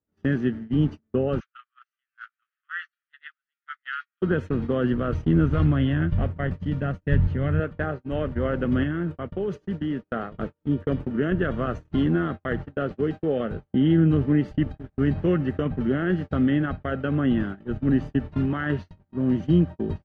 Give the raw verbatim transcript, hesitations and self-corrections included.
duzentas e vinte doses da vacina. Todas essas doses de vacinas amanhã, a partir das sete horas até as nove horas da manhã, para possibilitar aqui em Campo Grande a vacina a partir das oito horas. E nos municípios do entorno de Campo Grande também na parte da manhã. E os municípios mais longínquos